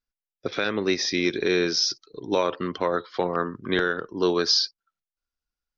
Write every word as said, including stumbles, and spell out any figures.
The family seat is Lawton Park Farm, near Lewes.